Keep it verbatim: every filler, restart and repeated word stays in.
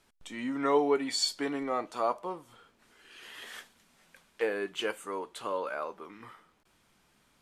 Do you know what he's spinning on top of? A Jethro Tull album.